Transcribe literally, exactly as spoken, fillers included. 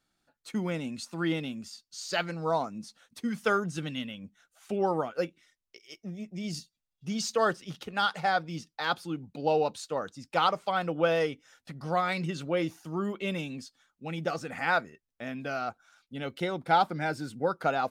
two innings, three innings, seven runs, two thirds of an inning, four runs. Like it, these, these starts, he cannot have these absolute blow up starts. He's got to find a way to grind his way through innings when he doesn't have it. And, uh, you know, Caleb Cotham has his work cut out